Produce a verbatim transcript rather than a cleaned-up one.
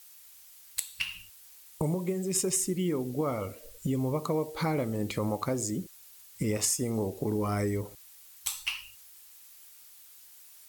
Omugenzi Cecilia Ogwal ye mubaka wa Paalamenti omukazi eyasinga okulwayo.